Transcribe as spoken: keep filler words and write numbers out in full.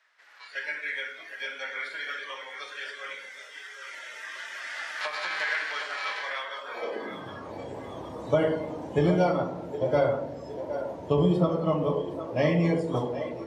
Secondary health అదేవిధంగా tertiary హెల్త్లో focus చేసుకొని first second పొజిషన్లో రావడం. బట్ తెలంగాణ ఒక తొమ్మిది సంవత్సరంలో నైన్ ఇయర్స్లో